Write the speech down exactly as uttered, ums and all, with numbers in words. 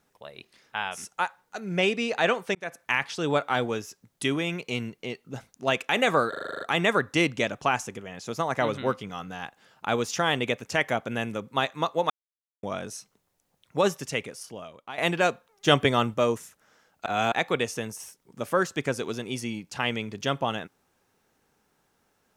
Um, I, maybe I don't think that's actually what I was doing in it. Like I never, I never did get a plastic advantage, so it's not like I was mm-hmm. working on that. I was trying to get the tech up, and then the my, my what my was was to take it slow. I ended up jumping on both uh, equidistance. The first because it was an easy timing to jump on it.